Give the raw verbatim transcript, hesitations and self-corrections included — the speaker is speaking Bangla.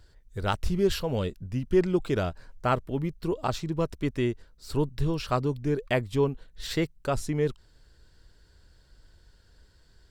রাথীবের সময় দ্বীপের লোকেরা তাঁর পবিত্র আশীর্বাদ পেতে শ্রদ্ধেয় সাধকদের এক জন শেখ কাসিমের